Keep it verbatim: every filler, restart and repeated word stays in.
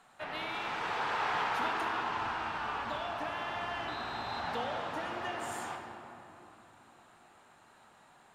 同点です。